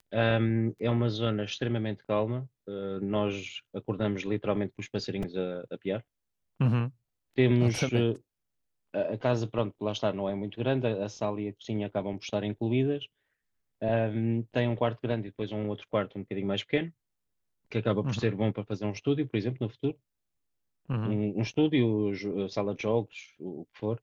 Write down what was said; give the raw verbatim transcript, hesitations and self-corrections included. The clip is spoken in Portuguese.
Um, é uma zona extremamente calma. Uh, nós acordamos literalmente com os passarinhos a, a piar. Uhum. Temos uh, a, a casa, pronto, lá está, não é muito grande. A, a sala e a cozinha acabam por estar incluídas. Um, tem um quarto grande e depois um outro quarto um bocadinho mais pequeno, que acaba por uhum. ser bom para fazer um estúdio, por exemplo, no futuro. Uhum. Um, um estúdio, sala de jogos, o que for.